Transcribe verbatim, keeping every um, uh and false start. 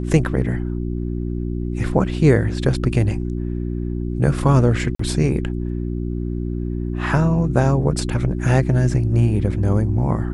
Think, reader. If what here is just beginning, no farther should proceed, how thou wouldst have an agonizing need of knowing more.